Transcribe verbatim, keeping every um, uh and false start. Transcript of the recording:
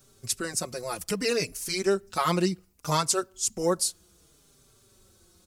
Experience something live. Could be anything. Theater, comedy, concert, sports.